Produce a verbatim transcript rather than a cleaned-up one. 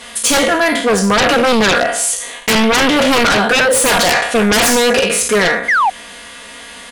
Temperament was markedly nervous, and rendered him a good subject for mesmeric experiment.